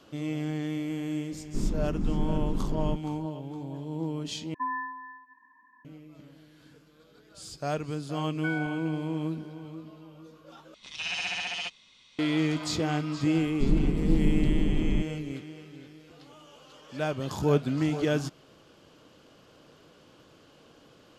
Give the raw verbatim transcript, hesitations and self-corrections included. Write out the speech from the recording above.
سرد و خاموشی سر به زانون چندی لب خود میگز